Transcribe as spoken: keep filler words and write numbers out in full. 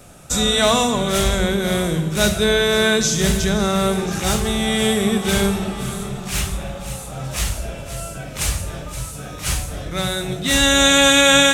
سیاه قدش یکم خمیده، رنگ